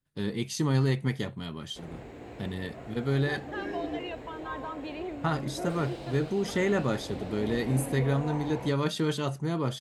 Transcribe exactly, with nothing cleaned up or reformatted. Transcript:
e, ekşi mayalı ekmek yapmaya başladı. Hani ve böyle Ben de onları yapanlardan biriyim. ha işte bak ve bu şeyle başladı. Böyle Instagram'da millet yavaş yavaş atmaya başladı.